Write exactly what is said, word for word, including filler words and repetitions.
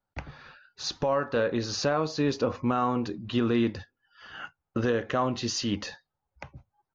Sparta is southeast of Mount Gilead, the county seat.